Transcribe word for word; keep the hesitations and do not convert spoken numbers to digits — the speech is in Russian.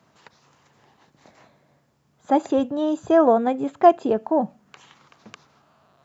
соседнее село на дискотеку